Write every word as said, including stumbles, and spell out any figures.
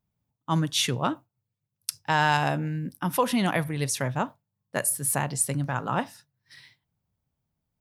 are mature. Um, unfortunately, not everybody lives forever. That's the saddest thing about life.